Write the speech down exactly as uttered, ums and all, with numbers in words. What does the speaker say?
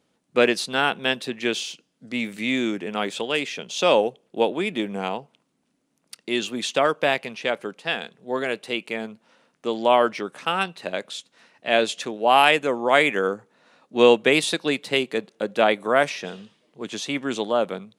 but it's not meant to just be viewed in isolation. So what we do now is we start back in chapter ten. We're going to take in the larger context as to why the writer will basically take a, a digression, which is Hebrews eleven,